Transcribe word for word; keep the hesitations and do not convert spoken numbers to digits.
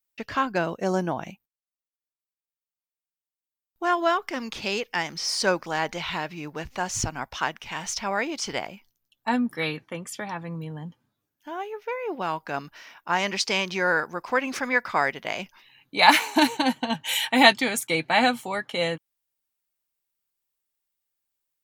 Chicago, Illinois. Well, welcome, Kate. I am so glad to have you with us on our podcast. How are you today? I'm great. Thanks for having me, Lynn. Oh, you're very welcome. I understand you're recording from your car today. Yeah, I had to escape. I have four kids.